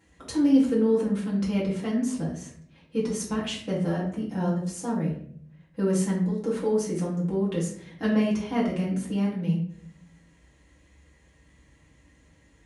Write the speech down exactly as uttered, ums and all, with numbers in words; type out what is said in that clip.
Not to leave the northern frontier defenceless, he dispatched thither the Earl of Surrey, who assembled the forces on the borders and made head against the enemy.